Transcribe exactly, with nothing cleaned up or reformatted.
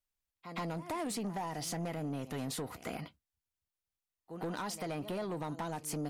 Hän on täysin väärässä merenneitojen suhteen. Kun astelen kelluvan palatsimme